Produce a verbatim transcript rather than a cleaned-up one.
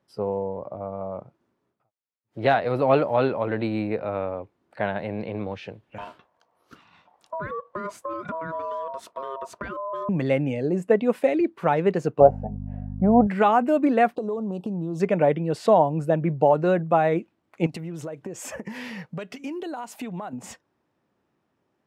So uh, yeah, it was all all already uh, kind of in in motion. Millennial is that you're fairly private as a person. You'd rather be left alone making music and writing your songs than be bothered by interviews like this. But in the last few months,